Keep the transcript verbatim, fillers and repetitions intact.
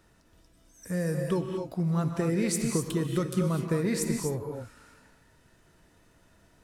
ε, ντοκουματεριστικό και ντοκιμαντεριστικό